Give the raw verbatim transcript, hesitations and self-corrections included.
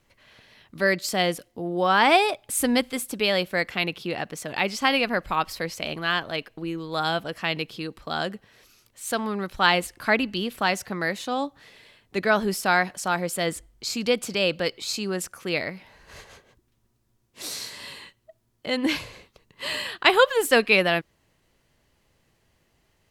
Verge says, what? Submit this to Bailey for a Kinda Cute episode. I just had to give her props for saying that. Like, we love a Kinda Cute plug. Someone replies, Cardi B flies commercial. The girl who saw, saw her says, she did today, but she was clear. And I hope this is okay that I'm